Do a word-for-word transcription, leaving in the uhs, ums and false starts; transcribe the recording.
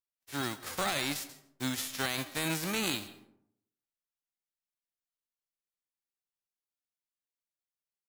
through Christ who strengthens me.